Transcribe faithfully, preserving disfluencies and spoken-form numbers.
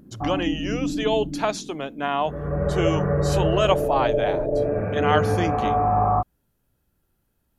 He's going to use the Old Testament now to solidify that in our thinking.